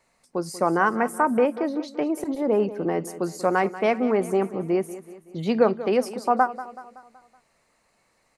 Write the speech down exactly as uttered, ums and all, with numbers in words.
posicionar, mas saber que a gente tem esse direito, né, de se posicionar, e pega um exemplo desse gigantesco, só dá